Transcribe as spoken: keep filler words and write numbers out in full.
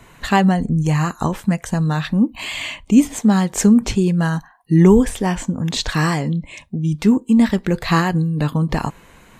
dreimal im Jahr aufmerksam machen. Dieses Mal zum Thema Loslassen und Strahlen, wie du innere Blockaden, darunter auch